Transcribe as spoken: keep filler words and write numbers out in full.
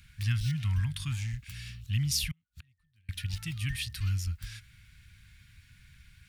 Bienvenue dans l'Entrevue, l'émission à l'écoute de l'actualité dieulefiitoise.